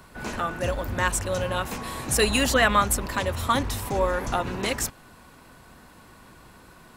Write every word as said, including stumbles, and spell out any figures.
Um, they don't look masculine enough. So usually I'm on some kind of hunt for a mix.